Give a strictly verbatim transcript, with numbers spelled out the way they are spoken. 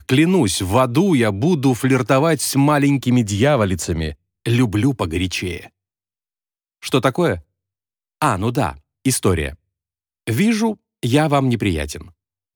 Клянусь, в аду я буду флиртовать с маленькими дьяволицами. Люблю погорячее. Что такое? А, ну да, история. Вижу, я вам неприятен.